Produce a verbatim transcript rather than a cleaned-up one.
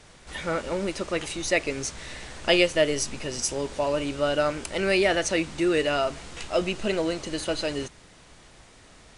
It only took like a few seconds. I guess that is because it's low quality, but um, anyway, yeah, that's how you do it. Uh, I'll be putting a link to this website in the